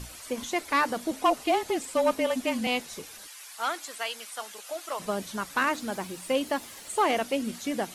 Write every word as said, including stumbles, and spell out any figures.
ser checada por qualquer pessoa pela internet. Antes, a emissão do comprovante na página da Receita só era permitida